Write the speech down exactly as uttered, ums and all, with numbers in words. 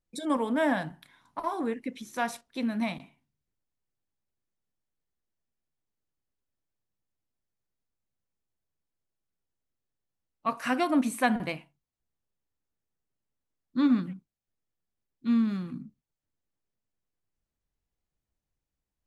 기준으로는 아, 왜 이렇게 비싸 싶기는 해. 어, 가격은 비싼데. 음, 음.